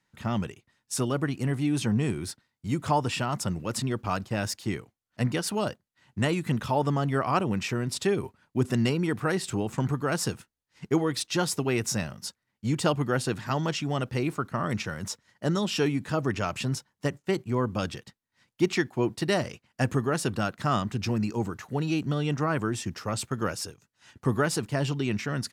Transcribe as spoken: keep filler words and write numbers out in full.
Comedy, celebrity interviews, or news, you call the shots on what's in your podcast queue. And guess what? Now you can call them on your auto insurance too with the Name Your Price tool from Progressive. It works just the way it sounds. You tell Progressive how much you want to pay for car insurance, and they'll show you coverage options that fit your budget. Get your quote today at Progressive dot com to join the over twenty-eight million drivers who trust Progressive. Progressive Casualty Insurance